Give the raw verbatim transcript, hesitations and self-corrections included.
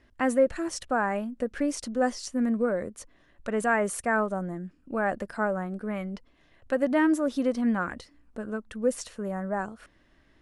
As they passed by, the priest blessed them in words, but his eyes scowled on them, whereat the carline grinned. But the damsel heeded him not, but looked wistfully on Ralph.